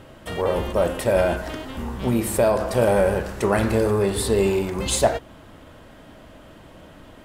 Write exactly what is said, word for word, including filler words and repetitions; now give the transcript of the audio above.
World, but uh, we felt uh, Durango is a receptor.